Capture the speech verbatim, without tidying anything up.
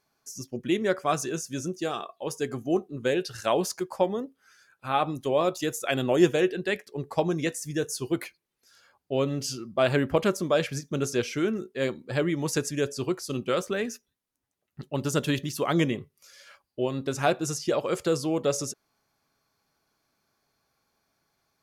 das Problem ja quasi ist, wir sind ja aus der gewohnten Welt rausgekommen, haben dort jetzt eine neue Welt entdeckt und kommen jetzt wieder zurück. Und bei Harry Potter zum Beispiel sieht man das sehr schön. Harry muss jetzt wieder zurück zu den Dursleys und das ist natürlich nicht so angenehm. Und deshalb ist es hier auch öfter so, dass es